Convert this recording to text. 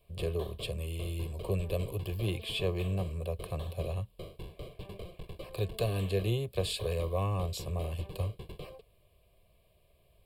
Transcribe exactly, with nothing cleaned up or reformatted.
Jalochani Mukundam Udvikshya Vinamrakandhara Kritanjali Prashrayavan Samahita